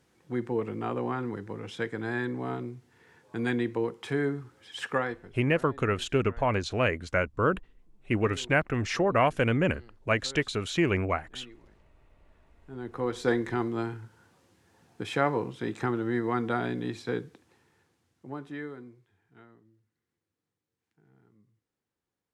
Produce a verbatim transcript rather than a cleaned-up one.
We bought another one, we bought a second-hand one, and then he bought two scrapers. He never could have stood upon his legs, that bird. He would have snapped them short off in a minute, like sticks of sealing wax. And of course then come the, the shovels. He came to me one day and he said, I want you and